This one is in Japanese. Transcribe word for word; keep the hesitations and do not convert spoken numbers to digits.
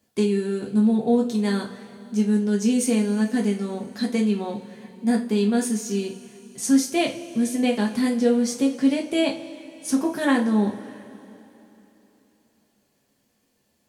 っていうのも大きな自分の人生の中での糧にもなっていますし、そして娘が誕生してくれて、そこからの